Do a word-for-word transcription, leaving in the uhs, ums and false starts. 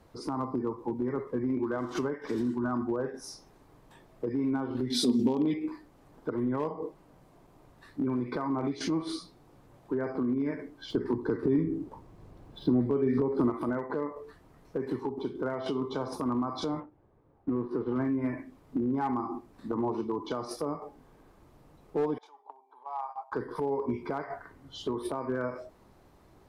Sanat do Poder, Pedin Guleam Chuvek, Pedin Guleam Buetz, Pedin naš бивший треньор и уникална личност, която ние ще подкрепим. Ще му бъде изготвена панелка. Петю Хубчев трябваше да участва на матча, но за съжаление няма да може да участва. Повече около това какво и как ще оставя